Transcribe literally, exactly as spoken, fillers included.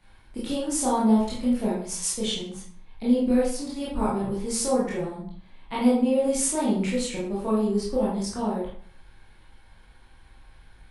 The king saw enough to confirm his suspicions, and he burst into the apartment with his sword drawn, and had nearly slain Tristram before he was put on his guard.